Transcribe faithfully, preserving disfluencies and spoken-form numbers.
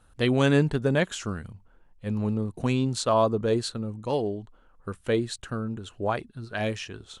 They went into the next room, and when the queen saw the basin of gold, her face turned as white as ashes.